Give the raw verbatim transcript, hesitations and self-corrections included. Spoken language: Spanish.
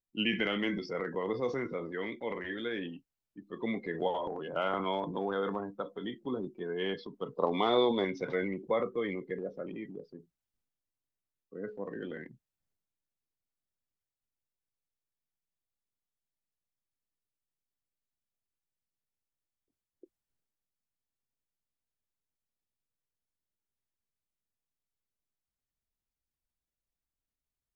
literalmente, o sea, recuerdo esa sensación horrible y, y fue como que, wow, ya no, no voy a ver más estas películas y quedé súper traumado, me encerré en mi cuarto y no quería salir y así. Fue horrible.